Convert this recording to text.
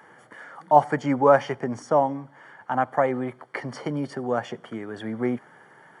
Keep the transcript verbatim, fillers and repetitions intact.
offered you worship in song, and I pray we continue to worship you as we read